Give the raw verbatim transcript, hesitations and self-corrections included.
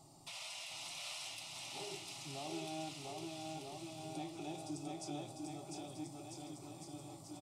Love it, love it, love it. Back left is not left, is not left, is not left.